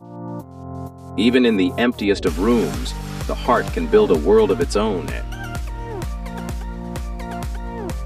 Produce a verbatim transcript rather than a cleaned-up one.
Even in the emptiest of rooms, the heart can build a world of its own.